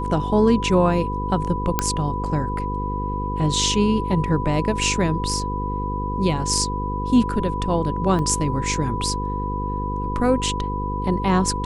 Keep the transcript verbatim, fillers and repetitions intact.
the holy joy of the bookstall clerk, as she and her bag of shrimps, yes, he could have told at once they were shrimps, approached and asked